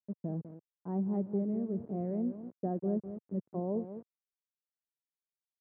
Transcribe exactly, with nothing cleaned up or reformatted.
I had dinner with Aaron, Douglas, Nicole,